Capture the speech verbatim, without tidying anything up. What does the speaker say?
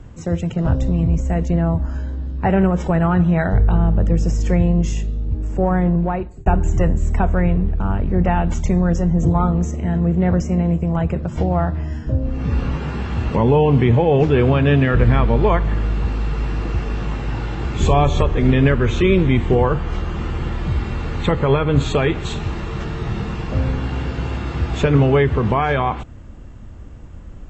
The surgeon came up to me and he said, you know, I don't know what's going on here, uh, but there's a strange foreign white substance covering uh, your dad's tumors in his lungs, and we've never seen anything like it before. Well, lo and behold, they went in there to have a look, saw something they'd never seen before, took eleven sites, sent them away for biopsy.